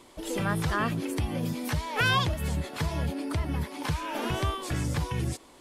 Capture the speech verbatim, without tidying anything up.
しますか？はい。